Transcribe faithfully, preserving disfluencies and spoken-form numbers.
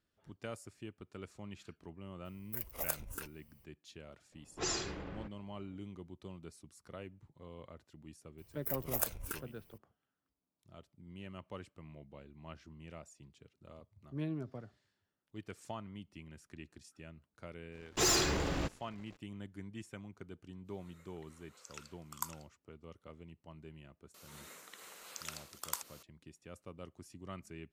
putea să fie pe telefon niște probleme, dar nu prea înțeleg de ce ar fi. În mod normal, lângă butonul de subscribe, ar trebui să aveți pe calculator, pe desktop. Ar, mie mi-apare și pe mobile, m-aș mira sincer. Dar, na. Mie nu mi-apare. Uite, Fun Meeting ne scrie Cristian, care Fun Meeting ne gândisem încă de prin două mii douăzeci sau două mii nouăsprezece, doar că a venit pandemia peste noi. Nu am apucat să facem chestia asta, dar cu siguranță e